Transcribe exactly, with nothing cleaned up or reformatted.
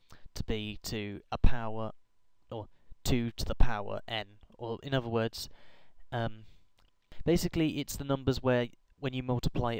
to be to a power, or two to the power n, or in other words, um, basically it's the numbers where when you multiply